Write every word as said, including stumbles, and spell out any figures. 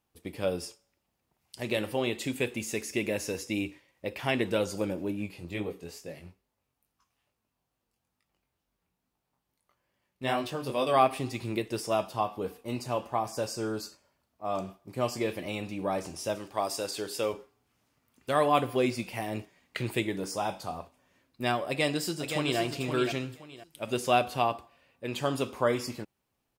because, again, if only a two fifty-six gig S S D, it kind of does limit what you can do with this thing. Now, in terms of other options, you can get this laptop with Intel processors. Um, you can also get it with an A M D Ryzen seven processor. So there are a lot of ways you can configure this laptop. Now, again, this is the again, twenty nineteen version of this laptop. In terms of price, you can